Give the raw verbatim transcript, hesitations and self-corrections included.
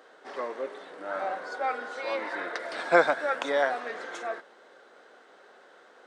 Talbot? No. Uh, Swansea. Swansea. Yeah.